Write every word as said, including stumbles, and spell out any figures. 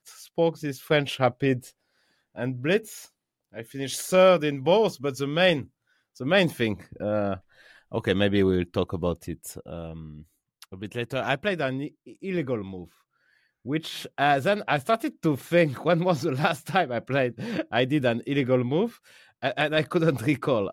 spoke this French rapid and blitz. I finished third in both, but the main, the main thing, uh, okay, maybe we'll talk about it um, a bit later. I played an I- illegal move, which uh, then I started to think, when was the last time I played, I did an illegal move, and, and I couldn't recall.